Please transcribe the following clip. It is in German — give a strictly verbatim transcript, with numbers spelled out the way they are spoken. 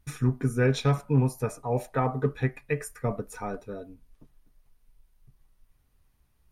Fluggesellschaften muss das Aufgabegepäck extra bezahlt werden.